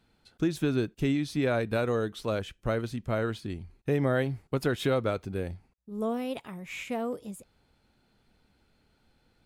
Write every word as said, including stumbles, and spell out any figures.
Please visit kuci.org slash privacypiracy. Hey, Mari, what's our show about today? Lloyd, our show is